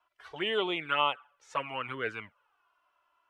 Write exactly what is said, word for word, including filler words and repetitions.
clearly not someone who has im-